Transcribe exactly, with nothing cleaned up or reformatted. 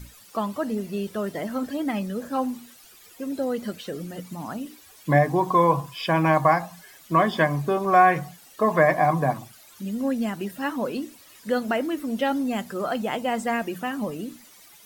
Còn có điều gì tồi tệ hơn thế này nữa không? Chúng tôi thực sự mệt mỏi. Mẹ của cô, Shana Park, nói rằng tương lai có vẻ ảm đạm. Những ngôi nhà bị phá hủy, gần bảy mươi phần trăm nhà cửa ở dải Gaza bị phá hủy.